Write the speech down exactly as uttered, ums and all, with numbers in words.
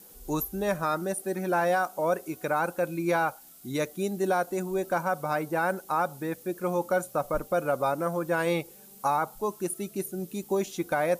उसने हाँ में सिर हिलाया और इकरार कर लिया। यकीन दिलाते हुए कहा, भाईजान आप बेफिक्र होकर सफ़र पर रवाना हो जाएं। आपको किसी किस्म की कोई शिकायत